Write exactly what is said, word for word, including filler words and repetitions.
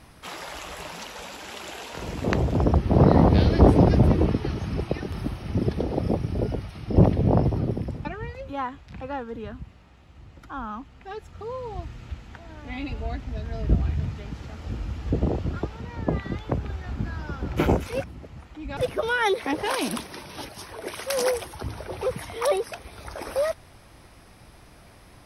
Yeah, I got a video. Oh, that's cool. There ain't any more because I really don't want to go Jake's truck. You got it? Come on. I'm coming.